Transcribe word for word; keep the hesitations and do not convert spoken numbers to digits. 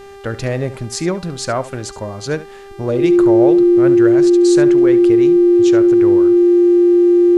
D'Artagnan concealed himself in his closet. Milady called, undressed, sent away Kitty, and shut the door.